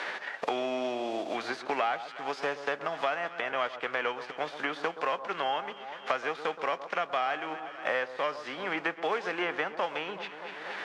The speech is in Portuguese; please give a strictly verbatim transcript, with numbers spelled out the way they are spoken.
O, os esculachos que você recebe não valem a pena. Eu acho que é melhor você construir o seu próprio nome, fazer o seu próprio trabalho é, sozinho, e depois ali, eventualmente,